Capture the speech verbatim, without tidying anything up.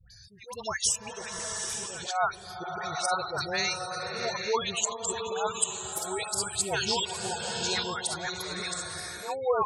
toda uma estuda que já obrigada também, uma coisa estruturada, foi isso que ajuda no desenvolvimento disso.